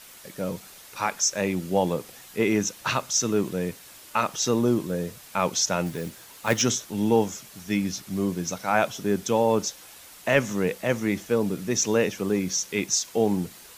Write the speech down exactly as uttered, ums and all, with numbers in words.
There you go. Packs a wallop. It is absolutely, absolutely outstanding. I just love these movies. Like, I absolutely adored every every film, but this latest release, it's